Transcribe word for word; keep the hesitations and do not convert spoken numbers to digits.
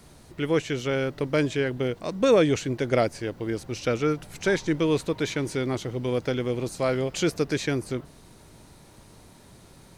Wątpliwości, że to będzie jakby, była już integracja, powiedzmy szczerze. Wcześniej było sto tysięcy naszych obywateli we Wrocławiu, trzysta tysięcy